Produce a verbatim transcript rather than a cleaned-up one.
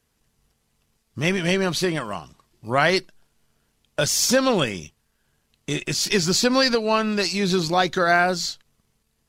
Maybe maybe I'm saying it wrong, right? A simile. Is, is the simile the one that uses like or as?